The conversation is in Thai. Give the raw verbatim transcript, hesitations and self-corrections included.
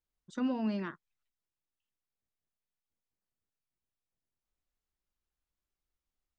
ชั่วโมงเองอะ